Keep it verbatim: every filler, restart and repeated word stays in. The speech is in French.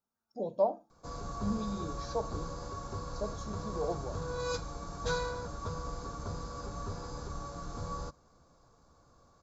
Pourtant, humilié, choqué, cette suffit le revoir.